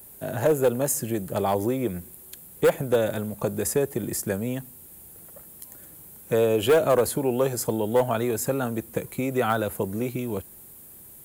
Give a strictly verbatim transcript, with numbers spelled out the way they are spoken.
هذا المسجد العظيم إحدى المقدسات الإسلامية، جاء رسول الله صلى الله عليه وسلم بالتأكيد على فضله